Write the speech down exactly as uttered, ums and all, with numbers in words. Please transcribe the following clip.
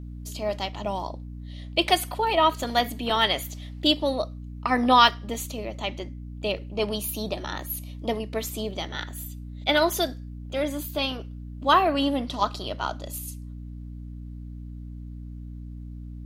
stereotype at all. Because quite often, let's be honest, people are not the stereotype that they, that we see them as, that we perceive them as. And also, there's this thing, why are we even talking about this?